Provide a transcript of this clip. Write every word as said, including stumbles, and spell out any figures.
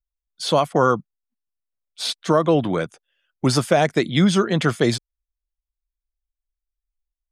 software struggled with was the fact that user interface